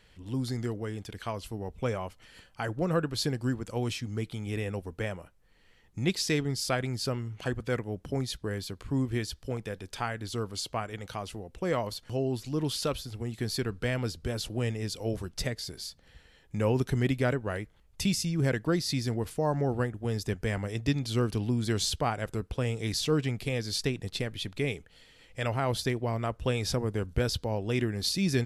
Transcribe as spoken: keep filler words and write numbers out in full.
losing their way into the college football playoff, I one hundred percent agree with O S U making it in over Bama. Nick Saban citing some hypothetical point spreads to prove his point that the Tide deserve a spot in the college football playoffs holds little substance when you consider Bama's best win is over Texas. No, the committee got it right. T C U had a great season with far more ranked wins than Bama and didn't deserve to lose their spot after playing a surging Kansas State in a championship game. And Ohio State, while not playing some of their best ball later in the season,